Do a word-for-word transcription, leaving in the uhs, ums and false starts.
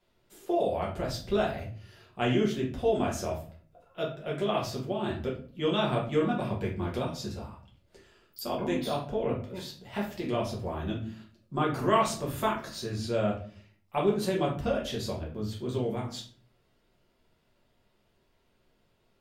Before I press play, I usually pour myself a, a glass of wine, but you'll know how, you'll remember how big my glasses are. So I'll, big, I'll pour a yes. hefty glass of wine, and my grasp of facts is, uh, I wouldn't say my purchase on it was, was all that